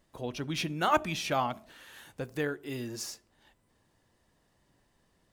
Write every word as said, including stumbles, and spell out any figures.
culture. We should not be shocked that there is